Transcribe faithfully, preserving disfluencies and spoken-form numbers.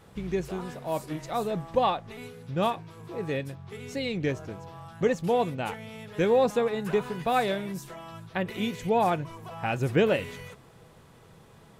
distance of each other, but not within seeing distance. But it's more than that. They're also in different biomes, and each one has a village.